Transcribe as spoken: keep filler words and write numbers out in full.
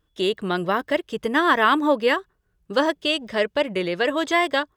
Cake मंगवा कर कितना आराम हो गया। वह केक घर पर डिलीवर हो जाएगा